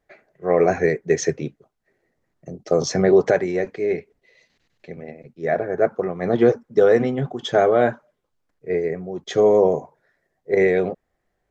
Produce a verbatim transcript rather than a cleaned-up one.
rolas de, de ese tipo. Entonces me gustaría que, que me guiaras, ¿verdad? Por lo menos yo, yo de niño escuchaba eh, mucho... Eh,